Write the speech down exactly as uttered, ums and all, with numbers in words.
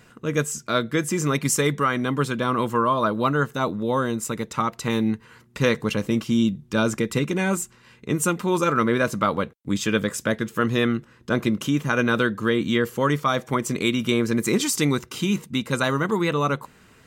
Like, it's a good season. Like you say, Brian, numbers are down overall. I wonder if that warrants like a top ten pick, which I think he does get taken as in some pools. I don't know. Maybe that's about what we should have expected from him. Duncan Keith had another great year, forty-five points in eighty games. And it's interesting with Keith because I remember we had a lot of